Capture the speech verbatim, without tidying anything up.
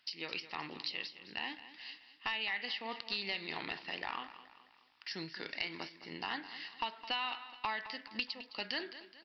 İstanbul içerisinde. Her yerde şort giyilemiyor mesela. Çünkü en basitinden. Hatta artık birçok kadın